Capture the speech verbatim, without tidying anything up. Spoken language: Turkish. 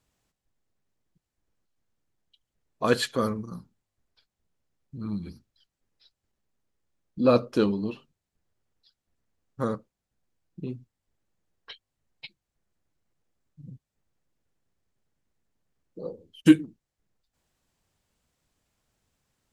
Aç karnına. Hmm. Latte olur. Ha. Hı. Süt,